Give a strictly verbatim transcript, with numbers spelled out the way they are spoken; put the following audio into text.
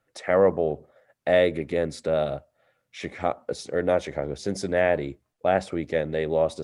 terrible egg against uh Chicago or not Chicago, Cincinnati last weekend. They lost a